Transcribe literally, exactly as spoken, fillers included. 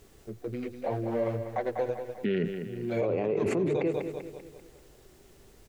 الطبيخ او حاجه كده. امم اه يعني الفندق الفندق كده. افضل.